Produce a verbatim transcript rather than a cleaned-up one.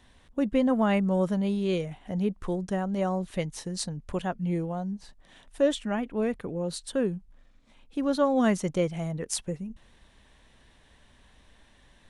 We'd been away more than a year, and he'd pulled down the old fences and put up new ones. First-rate work it was too. He was always a dead hand at splitting.